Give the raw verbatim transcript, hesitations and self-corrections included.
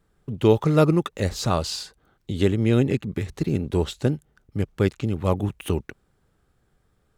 دھوکہ لگنک احساس ییٚلہ میٲنۍ أکۍ بہترین دوستن مےٚ پٔتۍ کنۍ وگُو ژوٚٹ۔